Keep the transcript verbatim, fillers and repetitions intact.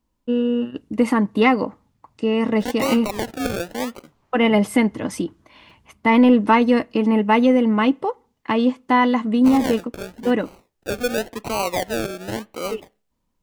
de Santiago, que es región, por en el centro, sí. Está en el valle, en el Valle del Maipo. Ahí están las viñas de Toro. Eso lo he escuchado varias veces.